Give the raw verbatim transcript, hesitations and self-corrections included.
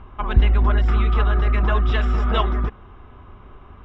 A nigga wanna see you kill a nigga, no justice, no.